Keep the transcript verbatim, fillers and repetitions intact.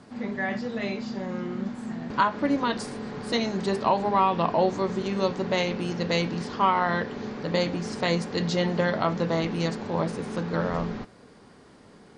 Congratulations. I pretty much seen just overall the overview of the baby, the baby's heart, the baby's face, the gender of the baby, of course, it's a girl.